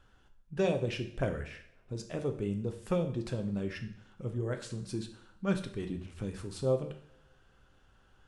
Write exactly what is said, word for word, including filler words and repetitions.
There they should perish, has ever been the firm determination of your Excellency's most obedient and faithful servant,